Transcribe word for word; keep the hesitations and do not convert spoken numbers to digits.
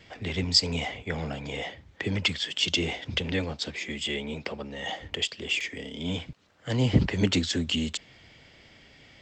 내림생에 용랑에 페미틱스 지대 됨된과 접수제 인 더번에 데스트레슈이 아니 페미틱스기